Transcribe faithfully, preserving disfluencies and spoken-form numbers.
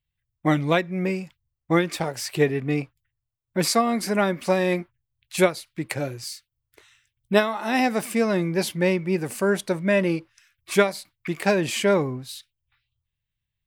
or enlightened me, or intoxicated me, or songs that I'm playing just because. Now, I have a feeling this may be the first of many just because shows.